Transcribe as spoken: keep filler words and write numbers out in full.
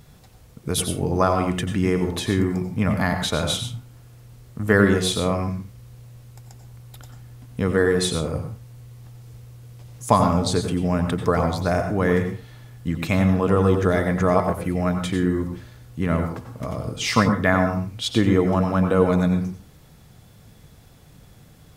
This will allow you to be able to, you know, access various, um, you know, various uh, files. If you wanted to browse that way, you can literally drag and drop. If you want to, you know, uh, shrink down Studio One window and then